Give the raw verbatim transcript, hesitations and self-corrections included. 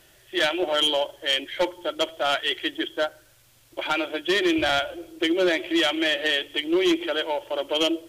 si aan u helno xogta dhabta ee ka jirta waxaan rajaynaynaa degmadan kaliya ma ee degmooyin kale oo fara badan